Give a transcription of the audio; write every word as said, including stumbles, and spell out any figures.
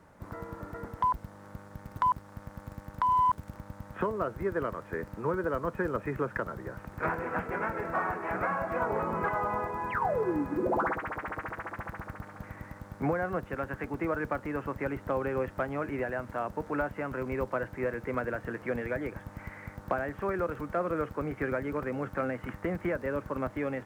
Son las diez de la noche, nueve de la noche en las Islas Canarias. Radio Nacional de España, Radio uno. Buenas noches. Las ejecutivas del Partido Socialista Obrero Español y de Alianza Popular se han reunido para estudiar el tema de las elecciones gallegas. Para el P S O E, los resultados de los comicios gallegos demuestran la existencia de dos formaciones